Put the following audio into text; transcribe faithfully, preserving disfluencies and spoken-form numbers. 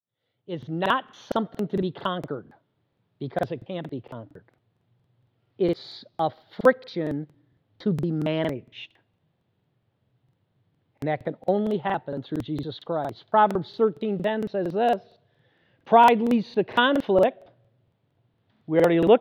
It's not something to be conquered, because it can't be conquered. It's a friction to be managed. And that can only happen through Jesus Christ. Proverbs thirteen ten says this, pride leads to conflict. We already looked